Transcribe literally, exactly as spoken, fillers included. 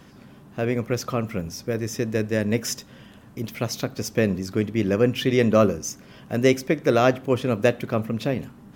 having a press conference where they said that their next infrastructure spend is going to be eleven trillion dollars, and they expect the large portion of that to come from China.